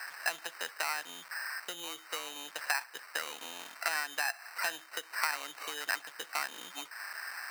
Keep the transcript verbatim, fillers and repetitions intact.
emphasis on the new thing, the fastest thing, and that tends to tie into an emphasis on